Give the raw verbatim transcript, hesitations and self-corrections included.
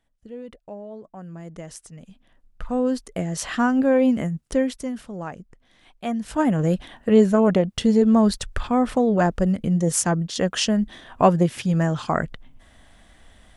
threw it all on my destiny, posed as hungering and thirsting for light, and finally resorted to the most powerful weapon in the subjection of the female heart.